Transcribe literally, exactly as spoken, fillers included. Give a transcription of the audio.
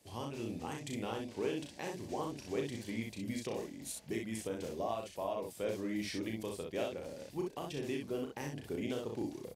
one hundred ninety-nine print and one hundred twenty-three T V stories. Baby spent a large part of February shooting for Satyagraha with Ajay Devgan and Kareena Kapoor.